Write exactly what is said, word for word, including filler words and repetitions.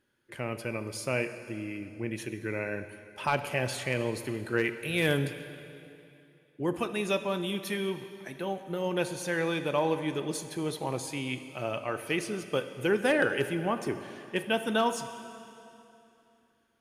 content on the site. The Windy City Gridiron podcast channel is doing great, and we're putting these up on YouTube. I don't know necessarily that all of you that listen to us want to see uh, our faces, but they're there if you want to. If nothing else,